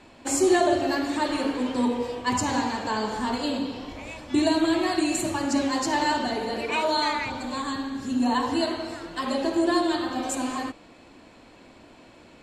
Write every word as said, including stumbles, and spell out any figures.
sudah berkenan hadir untuk acara Natal hari ini. Bila mana di sepanjang acara, baik dari awal, pertengahan hingga akhir, ada kekurangan atau kesalahan